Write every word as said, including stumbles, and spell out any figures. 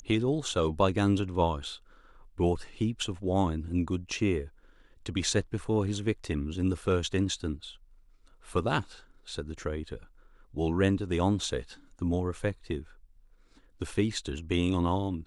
He had also, by Gan's advice, brought heaps of wine and good cheer, to be set before his victims in the first instance. For that, said the traitor, will render the onset the more effective, the feasters being unarmed.